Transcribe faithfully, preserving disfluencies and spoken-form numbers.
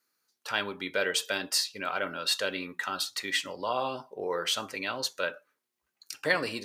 time would be better spent, you know, I don't know, studying constitutional law or something else. But apparently he